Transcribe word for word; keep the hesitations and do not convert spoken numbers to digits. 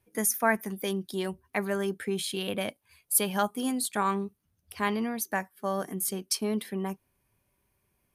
this far, then thank you. I really appreciate it. Stay healthy and strong, kind and respectful, and stay tuned for next